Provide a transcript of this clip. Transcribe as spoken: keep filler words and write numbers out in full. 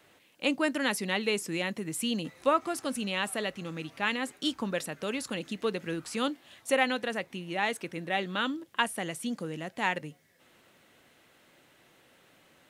Encuentro Nacional de Estudiantes de Cine, focos con cineastas latinoamericanas y conversatorios con equipos de producción serán otras actividades que tendrá el M A M hasta las cinco de la tarde.